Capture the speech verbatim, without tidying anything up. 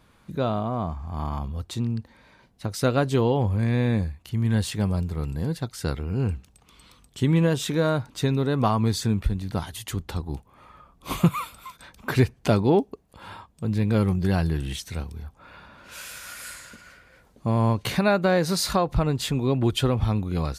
아, 멋진 작사가죠. 예, 김이나 씨가 만들었네요, 작사를. 김이나 씨가 제 노래 마음에 쓰는 편지도 아주 좋다고 그랬다고 언젠가 여러분들이 알려주시더라고요. 어, 캐나다에서 사업하는 친구가 모처럼 한국에 왔,